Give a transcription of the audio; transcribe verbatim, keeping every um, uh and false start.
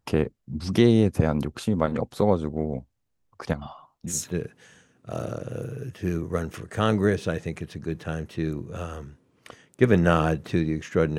이렇게 무게에 대한 욕심이 많이 없어가지고 그냥 The, uh, to run for Congress, I think it's a good time to um, give a nod to the extraordinary